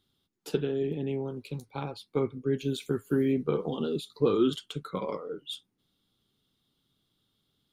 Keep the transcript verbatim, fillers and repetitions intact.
Today, anyone can pass both bridges for free, but one is closed to cars.